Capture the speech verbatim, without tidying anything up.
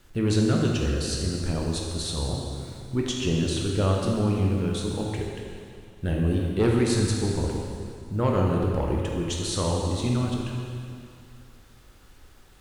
There is another genus in the powers of the soul, which genus regards a more universal object, namely every sensible body, not only the body to which the soul is united.